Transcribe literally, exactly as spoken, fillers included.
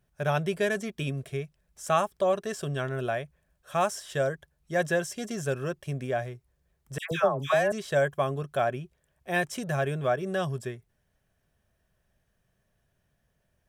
रांदीगर जी टीम खे साफ़ तौर ते सुञाणण लाइ ख़ासि शर्ट या जर्सीअ जी ज़रूरत थींदी आहे, जेका अंपायर जी शर्ट वांगुरु कारी ऐं अछी धारियुनि वारी न हुजे।